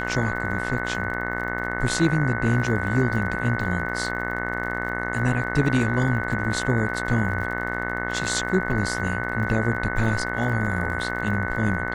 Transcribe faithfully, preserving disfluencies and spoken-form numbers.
track of affliction, perceiving the danger of yielding to indolence, and that activity alone could restore its tone, she scrupulously endeavored to pass all her hours in employment.